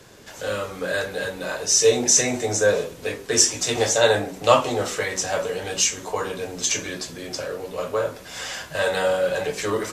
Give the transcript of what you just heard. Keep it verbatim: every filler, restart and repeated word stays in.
Um, and and uh, saying saying things that, like, basically taking a stand and not being afraid to have their image recorded and distributed to the entire World Wide Web. And uh, and if you're if